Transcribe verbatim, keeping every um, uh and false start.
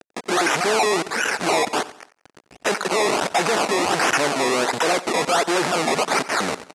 I guess they